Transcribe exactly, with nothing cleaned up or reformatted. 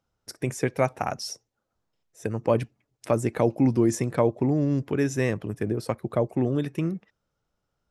que têm que ser tratados. Você não pode fazer cálculo dois sem cálculo um, por exemplo, entendeu? Só que o cálculo um ele tem